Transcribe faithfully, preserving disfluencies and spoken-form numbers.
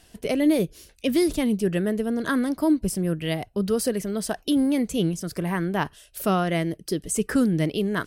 Eller nej, vi kanske inte gjorde det, men det var någon annan kompis som gjorde det. Och då så liksom, de sa ingenting som skulle hända förrän typ sekunden innan.